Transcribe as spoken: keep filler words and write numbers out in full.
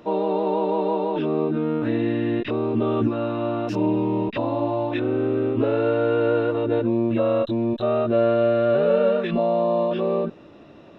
俺とママと夢あれるやつ誰もよ